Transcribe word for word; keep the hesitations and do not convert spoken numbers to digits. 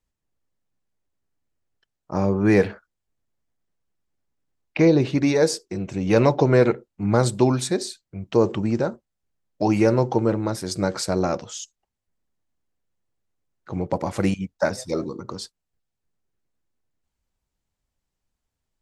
A ver, ¿qué elegirías entre ya no comer más dulces en toda tu vida o ya no comer más snacks salados, como papas fritas y alguna cosa?